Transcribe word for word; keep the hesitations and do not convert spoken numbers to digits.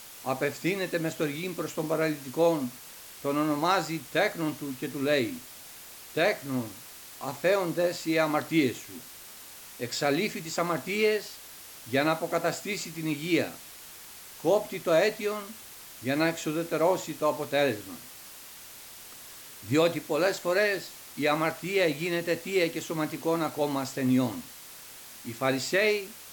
απευθύνεται με στοργή προς τον παραλυτικόν, τον ονομάζει τέκνον του και του λέει «Τέκνον, αφέοντες οι αμαρτίες σου». Εξαλείφει τις αμαρτίες για να αποκαταστήσει την υγεία. Κόπτει το αίτιον για να εξουδετερώσει το αποτέλεσμα. Διότι πολλές φορές η αμαρτία γίνεται αιτία και σωματικών ακόμα ασθενειών. Οι Φαρισαίοι